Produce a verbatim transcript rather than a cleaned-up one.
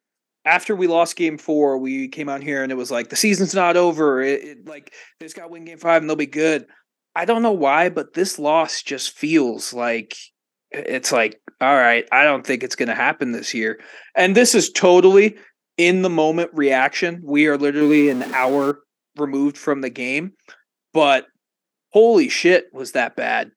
after we lost game four, we came out here and it was like, the season's not over. It, it like, they just got to win game five and they'll be good. I don't know why, but this loss just feels like it's like, all right, I don't think it's going to happen this year. And this is totally in the moment reaction. We are literally an hour removed from the game, but holy shit, was that bad.